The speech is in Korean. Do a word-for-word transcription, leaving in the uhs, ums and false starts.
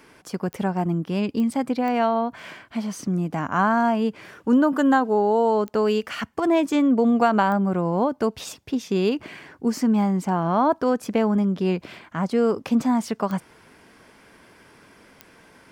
지고 들어가는 길 인사드려요 하셨습니다. 아, 이 운동 끝나고 또 이 가뿐해진 몸과 마음으로 또 피식피식 웃으면서 또 집에 오는 길 아주 괜찮았을 것 같습니다.